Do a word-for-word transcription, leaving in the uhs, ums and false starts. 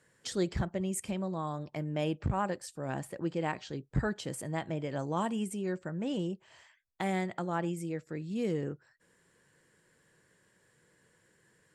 Actually, companies came along and made products for us that we could actually purchase. And that made it a lot easier for me and a lot easier for you